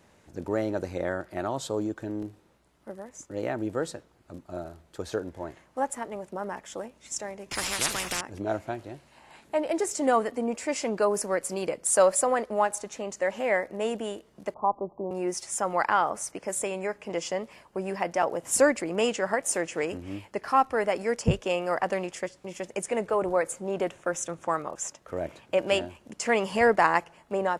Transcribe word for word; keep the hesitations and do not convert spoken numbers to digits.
the graying of the hair, and also you can reverse. Yeah, reverse it uh, to a certain point. Well, that's happening with Mom, actually. She's starting to take her hairline yeah. back. As a matter of fact, yeah. And, and just to know that the nutrition goes where it's needed. So if someone wants to change their hair, maybe the copper is being used somewhere else, because say in your condition where you had dealt with surgery, major heart surgery, mm-hmm. the copper that you're taking or other nutrition, nutrition it's going to go to where it's needed first and foremost. Correct. It may, yeah. turning hair back may not